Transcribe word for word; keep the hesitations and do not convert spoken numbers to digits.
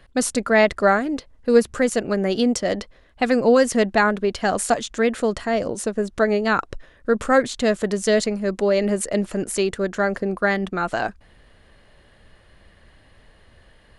Mister Gradgrind, who was present when they entered, having always heard Bounderby tell such dreadful tales of his bringing up, reproached her for deserting her boy in his infancy to a drunken grandmother.